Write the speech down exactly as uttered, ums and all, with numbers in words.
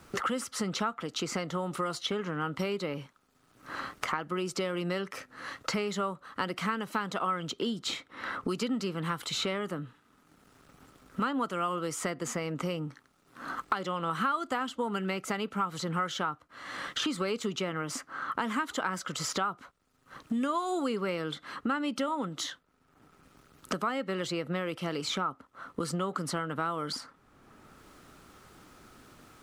with crisps and chocolate she sent home for us children on payday. Cadbury's dairy milk, Tato and a can of Fanta Orange each. We didn't even have to share them. My mother always said the same thing. I don't know how that woman makes any profit in her shop. She's way too generous. I'll have to ask her to stop. No, we wailed. Mammy, don't. The viability of Mary Kelly's shop was no concern of ours.